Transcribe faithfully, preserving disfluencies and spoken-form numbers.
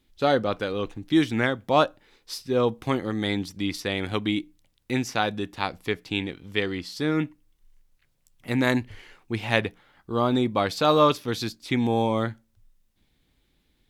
Sorry about that little confusion there, but still, point remains the same. He'll be inside the top fifteen very soon. And then we had Ronnie Barcelos versus Timur